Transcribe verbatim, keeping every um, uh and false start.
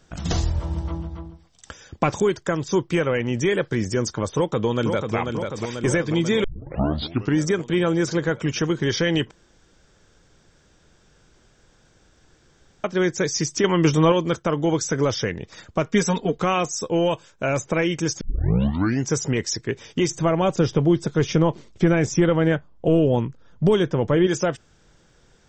Подходит к концу первая неделя президентского срока Дональда Трампа. И за эту неделю президент принял несколько ключевых решений. Рассматривается система международных торговых соглашений. Подписан указ о э, строительстве границы с Мексикой. Есть информация, что будет сокращено финансирование ООН. Более того, появились сообщения